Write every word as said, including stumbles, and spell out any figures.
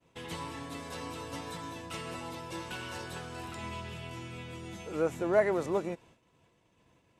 The, the record was looking